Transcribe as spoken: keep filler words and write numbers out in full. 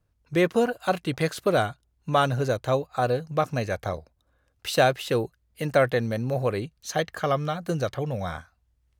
बेफोर आर्टिफेक्ट्सफोरा मान होजाथाव आरो बाख्नायजाथाव, फिसा-फिसौ एन्टारटेनमेन्ट महरै साइड खालामना दोनजाथाव नङा।